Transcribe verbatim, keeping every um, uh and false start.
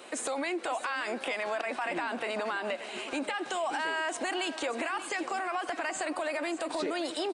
In questo momento anche ne vorrei fare tante di domande. Intanto eh, Sberlicchio, grazie ancora una volta per essere in collegamento con sì. noi in